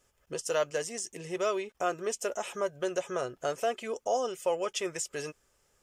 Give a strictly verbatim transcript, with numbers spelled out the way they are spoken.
Mister Abdelaziz El Hibawi and Mister Ahmed Ben Dahman, and thank you all for watching this presentation.